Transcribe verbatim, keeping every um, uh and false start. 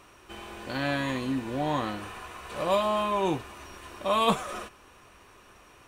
Dang, you won. Oh! Oh!